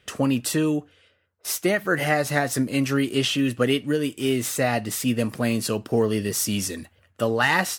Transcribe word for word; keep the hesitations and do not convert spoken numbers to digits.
twenty-two. Stanford has had some injury issues, but it really is sad to see them playing so poorly this season. The last